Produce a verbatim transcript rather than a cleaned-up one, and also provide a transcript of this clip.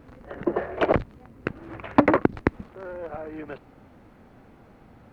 Uh, how you, Mister